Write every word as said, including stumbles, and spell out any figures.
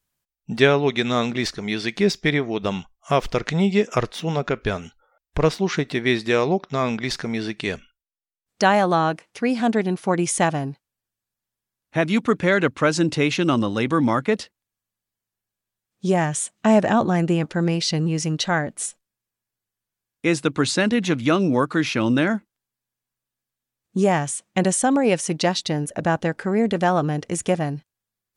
Диалоги на английском языке с переводом. Автор книги Арцуна Копян. Прослушайте весь диалог на английском языке. Dialogue three forty-seven. Have you prepared a presentation on the labor market? Yes, I have outlined the information using charts. Is the percentage of young workers shown there? Yes, and a summary of suggestions about their career development is given.